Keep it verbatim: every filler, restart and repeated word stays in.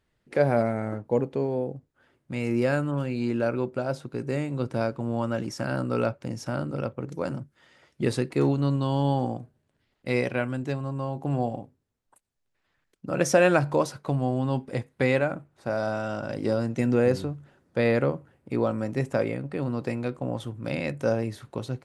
A corto, mediano y largo plazo que tengo, estaba como analizándolas, pensándolas, porque bueno, yo sé que uno no, eh, realmente uno no como, no le salen las cosas como uno espera, o sea, yo entiendo Mm. eso, pero igualmente está bien que uno tenga como sus metas y sus cosas